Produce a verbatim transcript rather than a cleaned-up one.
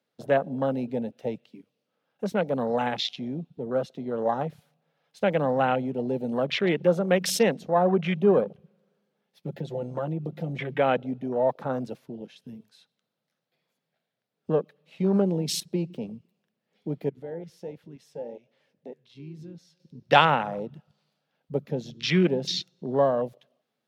is that money going to take you? It's not going to last you the rest of your life. It's not going to allow you to live in luxury. It doesn't make sense. Why would you do it? It's because when money becomes your God, you do all kinds of foolish things. Look, humanly speaking, we could very safely say that Jesus died because Judas loved